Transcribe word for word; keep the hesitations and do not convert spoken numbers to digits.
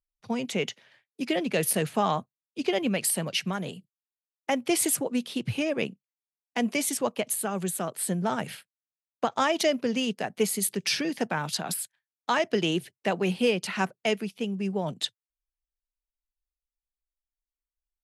pointed, you can only go so far. You can only make so much money. And this is what we keep hearing. And this is what gets our results in life. But I don't believe that this is the truth about us. I believe that we're here to have everything we want.